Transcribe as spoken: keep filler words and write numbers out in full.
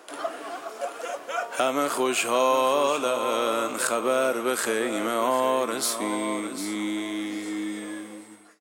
همه خوشحالن خبر به خیمه آرسی.